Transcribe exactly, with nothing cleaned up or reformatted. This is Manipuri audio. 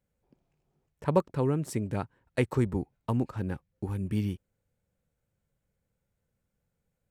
ꯊꯕꯛ ꯊꯧꯔꯝꯁꯤꯡꯗ ꯑꯩꯈꯣꯏꯕꯨ ꯑꯃꯨꯛ ꯍꯟꯅ ꯎꯍꯟꯕꯤꯔꯤ꯫